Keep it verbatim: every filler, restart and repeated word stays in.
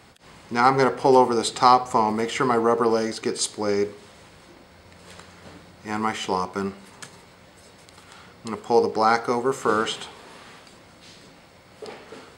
Now I'm going to pull over this top foam, make sure my rubber legs get splayed and my schlappen. I'm going to pull the black over first.